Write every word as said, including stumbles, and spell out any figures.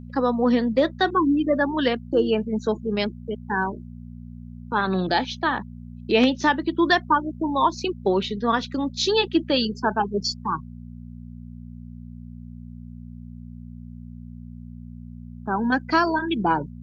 acaba morrendo dentro da barriga da mulher, porque aí entra em sofrimento fetal para não gastar. E a gente sabe que tudo é pago com o nosso imposto, então acho que não tinha que ter isso para gastar. Tá uma calamidade.